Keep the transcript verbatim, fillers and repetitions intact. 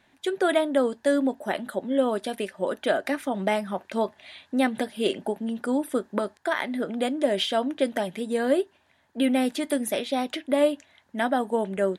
Chúng tôi đang đầu tư một khoản khổng lồ cho việc hỗ trợ các phòng ban học thuật nhằm thực hiện cuộc nghiên cứu vượt bậc có ảnh hưởng đến đời sống trên toàn thế giới. Điều này chưa từng xảy ra trước đây. Nó bao gồm đầu